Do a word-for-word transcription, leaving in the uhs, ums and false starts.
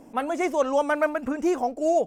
มันไม่ใช่ส่วนรวมมันมันเป็นพื้นที่ของกู